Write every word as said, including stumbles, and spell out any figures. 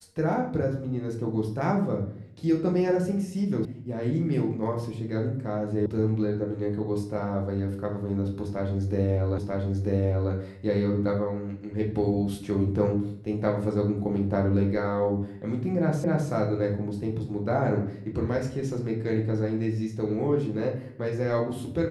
mostrar para as meninas que eu gostava que eu também era sensível. E aí, meu, nossa, eu chegava em casa, e aí o Tumblr da menina que eu gostava, e eu ficava vendo as postagens dela, postagens dela, e aí eu dava um, um repost, ou então tentava fazer algum comentário legal. É muito engraçado, né, como os tempos mudaram, e por mais que essas mecânicas ainda existam hoje, né, mas é algo super